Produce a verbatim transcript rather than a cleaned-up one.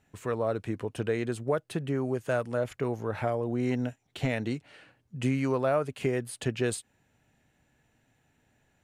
for a lot of people today. It is what to do with that leftover Halloween candy. Do you allow the kids to just